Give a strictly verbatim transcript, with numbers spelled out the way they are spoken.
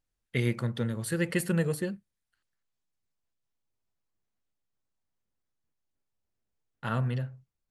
Eh, ¿con tu negocio? ¿De qué es tu negocio? Ah, mira.